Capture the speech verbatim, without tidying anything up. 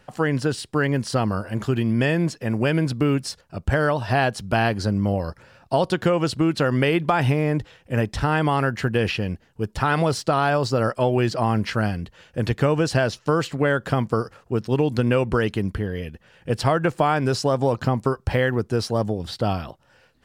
Offerings this spring and summer, including men's and women's boots, apparel, hats, bags, and more. Alta-Covas boots are made by hand in a time-honored tradition with timeless styles that are always on trend. And Tecovas has first wear comfort with little to no break-in period. It's hard to find this level of comfort paired with this level of style.